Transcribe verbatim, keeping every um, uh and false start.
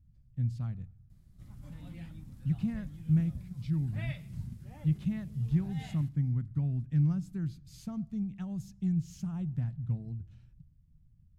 inside it. You can't make jewelry. You can't gild something with gold unless there's something else inside that gold